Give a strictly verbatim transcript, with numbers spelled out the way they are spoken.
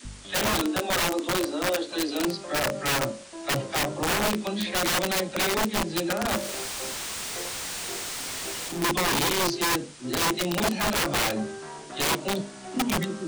demorava dois anos, três anos para ficar pronto, e quando chegava na empresa, quer dizer, ah, mudou isso, e aí tem muito retrabalho. E aí, com